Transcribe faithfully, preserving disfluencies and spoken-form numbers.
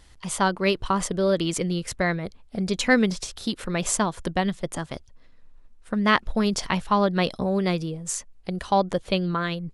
I saw great possibilities in the experiment and determined to keep for myself the benefits of it. From that point, I followed my own ideas and called the thing mine.